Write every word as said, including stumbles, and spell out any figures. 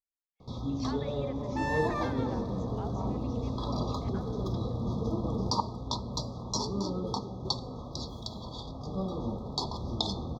Ich habe Ihre verschiedenen Anfragen zur ausführlichen Information beantwortet.